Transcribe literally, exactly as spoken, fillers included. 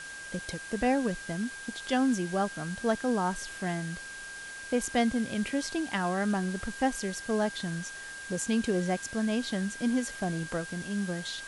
They took the bear with them, which Jonesy welcomed like a lost friend. They spent an interesting hour among the professor's collections, listening to his explanations in his funny broken English.